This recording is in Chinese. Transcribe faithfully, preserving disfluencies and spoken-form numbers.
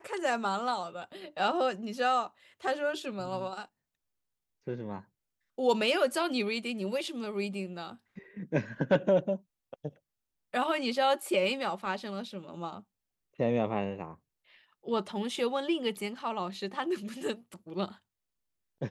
看起来蛮老的。然后你知道他说什么了嗯，吗？说什么？我没有教你 reading，你为什么 reading 呢？然后你知道前一秒发生了什么吗？前一秒发生啥？我同学问另一个监考老师，他能不能读了？